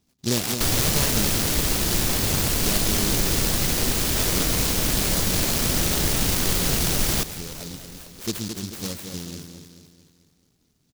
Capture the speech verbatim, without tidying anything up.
Yeah, yeah. Getting interesting.